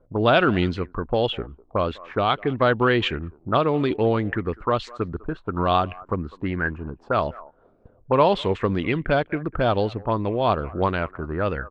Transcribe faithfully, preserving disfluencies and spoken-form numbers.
The latter means of propulsion caused shock and vibration not only owing to the thrusts of the piston rod from the steam engine itself, but also from the impact of the paddles upon the water one after the other.